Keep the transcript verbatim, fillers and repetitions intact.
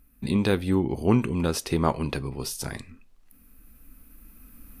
Interview rund um das Thema Unterbewusstsein.